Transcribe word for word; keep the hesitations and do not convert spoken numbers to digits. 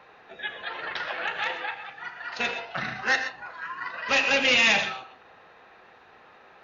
Let, let, let me ask,